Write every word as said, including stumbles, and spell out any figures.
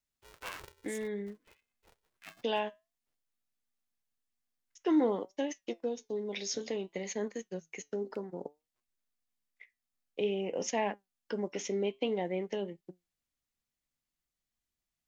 Mm, claro. Es como, ¿sabes qué juegos también me resultan interesantes? Los que son como, eh, o sea, como que se meten adentro de tu,